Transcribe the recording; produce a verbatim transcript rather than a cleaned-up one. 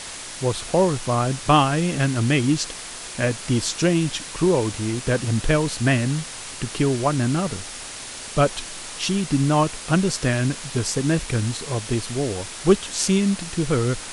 was horrified by and amazed at the strange cruelty that impels men to kill one another. But she did not understand the significance of this war, which seemed to her